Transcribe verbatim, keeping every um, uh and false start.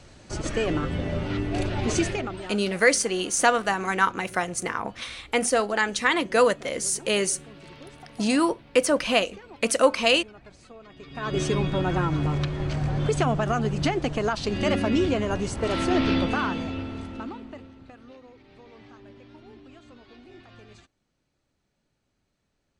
In university, some of them are not my friends now. And so what I'm trying to go with this is you, it's okay. It's okay. Qui stiamo parlando di gente che lascia intere famiglie nella disperazione più totale. Ma non per, per loro volontà, perché comunque io sono convinta che nessuno